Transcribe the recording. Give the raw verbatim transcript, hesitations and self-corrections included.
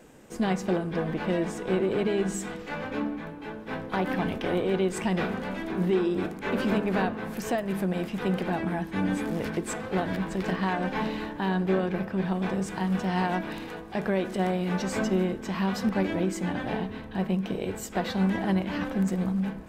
It's nice for London because it, it is iconic. It, it is kind of the, if you think about, certainly for me, if you think about marathons, it's London. So to have um, the world record holders and to have a great day and just to, to have some great racing out there, I think it's special and it happens in London.